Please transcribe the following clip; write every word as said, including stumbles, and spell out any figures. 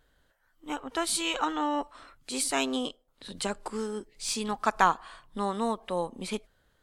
ね、私、あの、実際に弱視の方のノートを見せ